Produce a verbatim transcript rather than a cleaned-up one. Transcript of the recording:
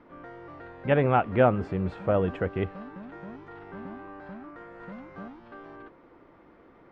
Getting that gun seems fairly tricky.